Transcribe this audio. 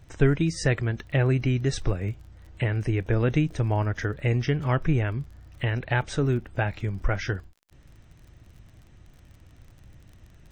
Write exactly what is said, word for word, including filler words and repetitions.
thirty segment L E D display, and the ability to monitor engine R P M and absolute vacuum pressure.